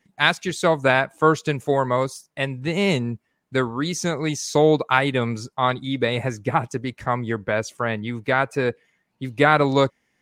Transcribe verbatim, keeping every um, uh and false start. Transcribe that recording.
Ask yourself that first and foremost, and then the recently sold items on eBay has got to become your best friend. You've got to, you've got to look